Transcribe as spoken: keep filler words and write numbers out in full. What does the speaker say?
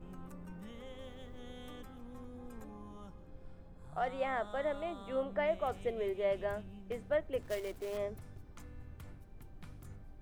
और यहाँ पर हमें जूम का एक ऑप्शन मिल जाएगा, इस पर क्लिक कर लेते हैं।